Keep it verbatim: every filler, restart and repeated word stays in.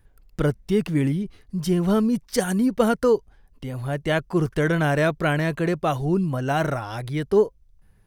प्रत्येक वेळी जेव्हा मी चानी पाहतो तेव्हा त्या कुडतरणाऱ्या प्राण्याकडे पाहून मला राग येतो.